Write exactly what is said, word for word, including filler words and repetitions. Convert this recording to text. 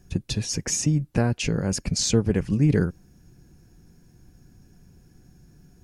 to succeed Thatcher as Conservative leader.